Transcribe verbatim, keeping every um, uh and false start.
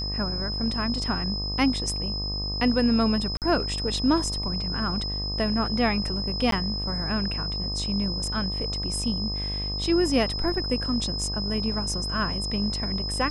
however, from time to time, anxiously, and when the moment approached which must point him out, though not daring to look again, for her own countenance she knew was unfit to be seen, she was yet perfectly conscious of Lady Russell's eyes being turned exactly